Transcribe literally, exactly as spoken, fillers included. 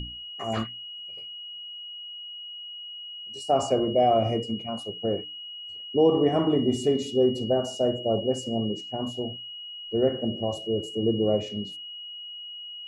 Um, I just ask that we bow our heads in council prayer. Lord, we humbly beseech thee to vouchsafe thy blessing on this council, direct and prosper its deliberations.